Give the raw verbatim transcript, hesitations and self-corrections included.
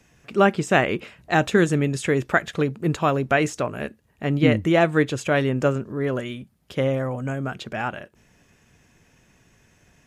Like you say, our tourism industry is practically entirely based on it, and yet mm. the average Australian doesn't really care or know much about it.